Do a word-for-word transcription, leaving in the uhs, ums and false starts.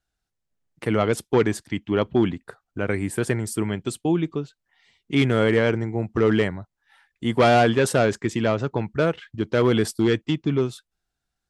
que lo hagas por escritura pública, la registras en instrumentos públicos y no debería haber ningún problema. Igual ya sabes que si la vas a comprar, yo te hago el estudio de títulos